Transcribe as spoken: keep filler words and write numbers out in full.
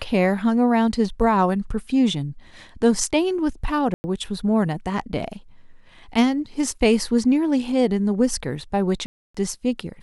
hair hung around his brow in profusion, though stained with powder which was worn at that day, and his face was nearly hid in the whiskers by which it was disfigured.